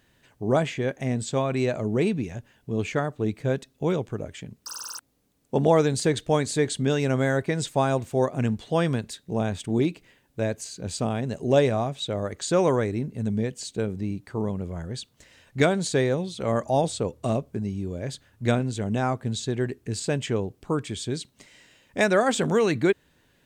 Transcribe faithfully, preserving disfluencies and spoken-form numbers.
Russia and Saudi Arabia will sharply cut oil production. Well, more than six point six million Americans filed for unemployment last week. That's a sign that layoffs are accelerating in the midst of the coronavirus. Gun sales are also up in the U S. Guns are now considered essential purchases. And there are some really good